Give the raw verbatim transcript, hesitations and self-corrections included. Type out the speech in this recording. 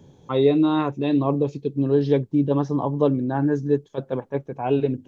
معينة، هتلاقي النهاردة في تكنولوجيا جديدة مثلا أفضل منها نزلت، فأنت محتاج تتعلم